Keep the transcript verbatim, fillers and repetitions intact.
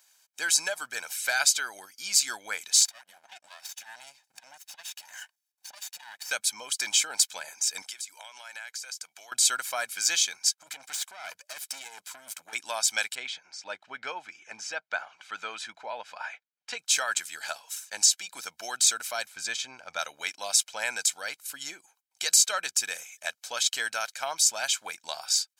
There's never been a faster or easier way to start your weight loss journey than with PlushCare. PlushCare accepts most insurance plans and gives you online access to board-certified physicians who can prescribe F D A-approved weight loss medications like Wegovy and Zepbound for those who qualify. Take charge of your health and speak with a board-certified physician about a weight loss plan that's right for you. Get started today at plushcare.com slash weight loss.